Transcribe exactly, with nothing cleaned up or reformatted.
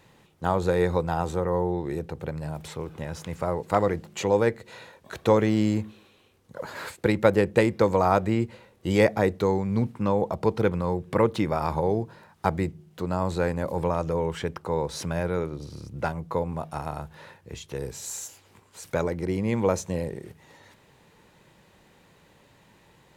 naozaj jeho názorov, je to pre mňa absolútne jasný favorit. Človek, ktorý v prípade tejto vlády je aj tou nutnou a potrebnou protiváhou, aby tu naozaj neovládol všetko Smer s Dankom a ešte s, s Pellegrinim. Vlastne